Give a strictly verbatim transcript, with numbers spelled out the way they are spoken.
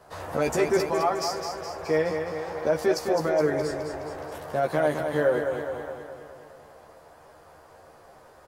I'm going to take this box, okay, that fits four batteries. Now can I compare it?